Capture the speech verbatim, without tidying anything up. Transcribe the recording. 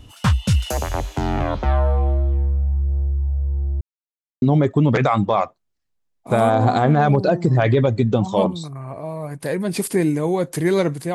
ان هم يكونوا بعيد عن بعض. فانا متاكد اه هيعجبك جدا اه خالص. اه تقريبا شفت اللي هو التريلر بتاعه